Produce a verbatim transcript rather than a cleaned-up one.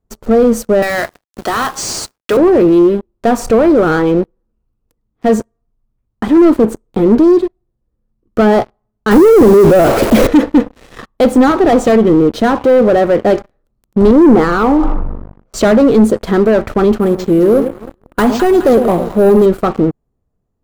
place where that story, that storyline has, I don't know if it's ended, but I'm in a new book. It's not that I started a new chapter, whatever. Like, me now, starting in September of twenty twenty-two, I started like a whole new fucking